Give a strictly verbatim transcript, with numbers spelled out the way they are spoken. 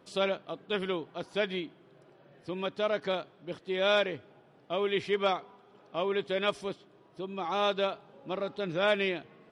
صل الطفل الثدي ثم ترك باختياره أو لشبع أو لتنفس ثم عاد مرة ثانية